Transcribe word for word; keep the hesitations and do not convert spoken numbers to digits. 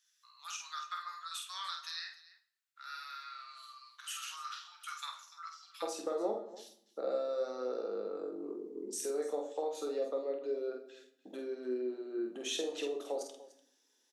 Moi, je regarde pas mal le sport, la télé, euh, que ce soit le foot, enfin le foot principalement. Euh, c'est vrai qu'en France, il y a pas mal de, de, de chaînes qui retransmettent